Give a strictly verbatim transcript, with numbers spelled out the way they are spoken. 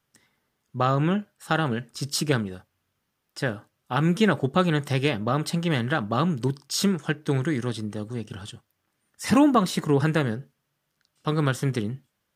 마음을 사람을 지치게 합니다. 자, 암기나 곱하기는 대개 마음 챙김이 아니라 마음 놓침 활동으로 이루어진다고 얘기를 하죠. 새로운 방식으로 한다면 방금 말씀드린